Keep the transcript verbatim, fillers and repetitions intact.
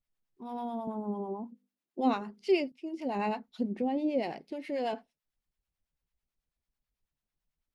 哦，哇，这听起来很专业，就是